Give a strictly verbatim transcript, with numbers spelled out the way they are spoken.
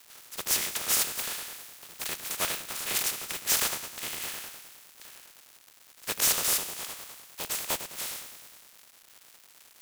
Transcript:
Doppelklick-Taste und den Pfeil nach rechts oder links kann man die Fenster so aufbauen.